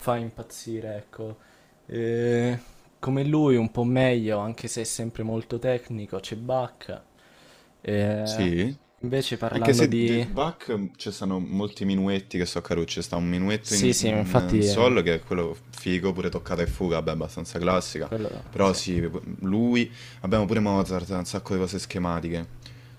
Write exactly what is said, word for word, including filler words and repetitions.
fa impazzire, ecco. Eh, come lui, un po' meglio, anche se è sempre molto tecnico, c'è Bach. Eh, Sì. Invece Anche parlando se di di... Bach ci sono molti minuetti che so carucci, sta un minuetto Sì, in, sì, in infatti eh, sol che è quello figo, pure toccata e fuga, vabbè, abbastanza classica. quello... Però Sì. sì, lui, abbiamo pure Mozart, ha un sacco di cose schematiche.